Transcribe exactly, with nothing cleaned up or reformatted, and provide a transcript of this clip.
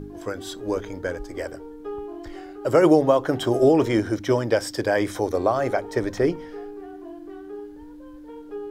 conference Working Better Together. A very warm welcome to all of you who've joined us today for the live activity.